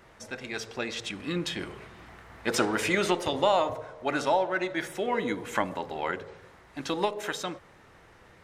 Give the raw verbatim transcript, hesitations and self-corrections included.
that he has placed you into. It's a refusal to love what is already before you from the Lord and to look for some